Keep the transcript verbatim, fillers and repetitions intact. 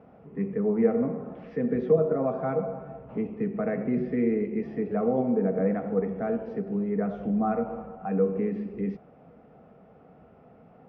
de este gobierno, se empezó a trabajar este, para que ese, ese eslabón de la cadena forestal se pudiera sumar a lo que es, es